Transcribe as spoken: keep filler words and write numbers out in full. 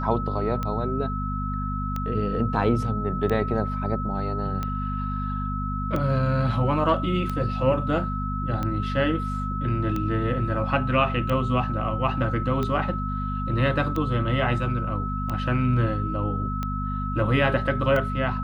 تحاول تغيرها، ولا آه، انت عايزها من البداية كده في حاجات معينة؟ أه هو انا رايي في الحوار ده، يعني شايف ان ال... ان لو حد راح يتجوز واحده او واحده هتتجوز واحد، ان هي تاخده زي ما هي عايزاه من الاول، عشان لو لو هي هتحتاج تغير فيها